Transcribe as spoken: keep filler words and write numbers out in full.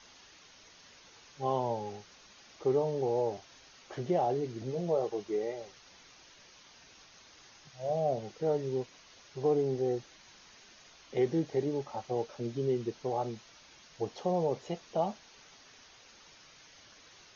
어, 그런 거, 그게 아직 있는 거야, 거기에. 어, 그래가지고, 그걸 이제 애들 데리고 가서 간 김에 이제 또 한 오천 원어치 했다?